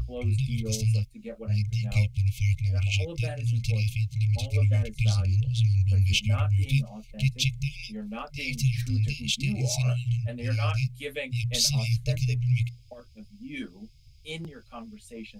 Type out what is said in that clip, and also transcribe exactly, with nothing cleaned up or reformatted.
close deals, like to get what I need to know. And all of that is important. All of that is valuable. But if you're not being authentic, you're not being true to who you are, and you're not giving an authentic part of you in your conversation